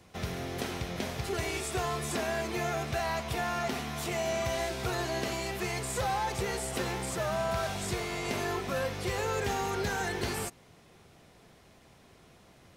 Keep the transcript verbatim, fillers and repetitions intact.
Please don't turn your back, I can't believe it's hard just to talk to you, but you don't understand.